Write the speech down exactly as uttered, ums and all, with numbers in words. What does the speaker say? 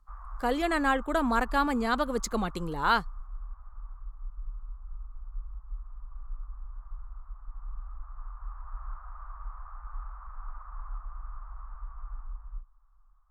கல்யாண நாள் கூட மறக்காம ஞாபகம் வச்சுக்க மாட்டீங்களா?